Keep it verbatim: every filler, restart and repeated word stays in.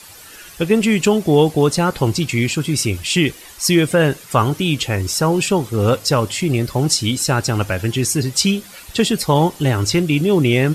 而根据中国国家统计局数据显示，四月份房地产销售额较去年同期下降了 百分之四十七， 这是从两千零六年